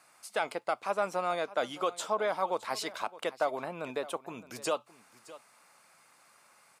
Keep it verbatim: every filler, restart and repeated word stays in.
치지 않겠다, 파산 선언하겠다, 이거 철회하고 다시 갚겠다고는 했는데 조금 늦었